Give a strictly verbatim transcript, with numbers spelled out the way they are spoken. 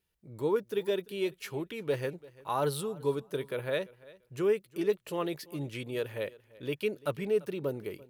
गोवित्रिकर की एक छोटी बहन आरज़ू गोवित्रिकर है, जो एक इलेक्ट्रॉनिक्स इंजीनियर है लेकिन अभिनेत्री बन गई।